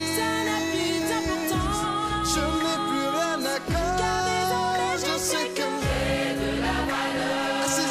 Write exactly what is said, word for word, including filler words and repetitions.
Ce n'est plus important. Je n'ai plus rien à craindre. Je sais que j'ai de la valeur. À ses